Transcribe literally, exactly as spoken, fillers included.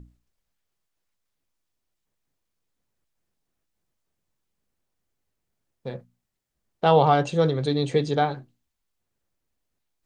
对，但我好像听说你们最近缺鸡蛋。